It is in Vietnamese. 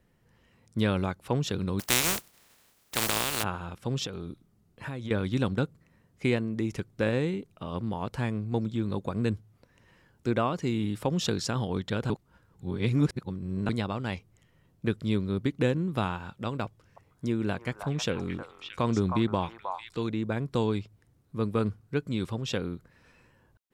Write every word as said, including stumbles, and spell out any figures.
Nhờ loạt phóng sự nổi tiếng, trong đó là phóng sự hai giờ dưới lòng đất khi anh đi thực tế ở mỏ than Mông Dương ở Quảng Ninh. Từ đó thì phóng sự xã hội trở thành quyển của nhà báo này, được nhiều người biết đến và đón đọc, như là các phóng sự Con đường bia bọt, Tôi đi bán tôi, vân vân, rất nhiều phóng sự.